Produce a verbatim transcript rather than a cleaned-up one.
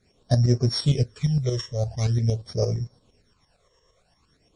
and you could see a pin bushwalk rising up slowly.